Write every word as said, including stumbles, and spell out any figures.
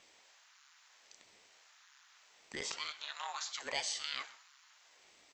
Последние новости в России.